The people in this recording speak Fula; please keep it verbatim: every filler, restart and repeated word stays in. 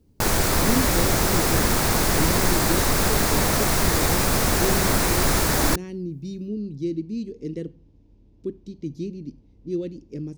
nanni bi mun jeeɗi biijo e nder pottite jeeɗiɗi ɗi waɗi e